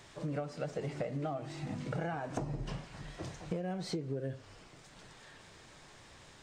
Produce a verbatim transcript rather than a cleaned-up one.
Mirosul ăsta de fenol și brad. Eram sigură.